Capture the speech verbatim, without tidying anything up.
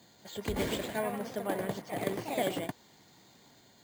Aż tu kiedy przeszkałam mostowania życia Elsterze.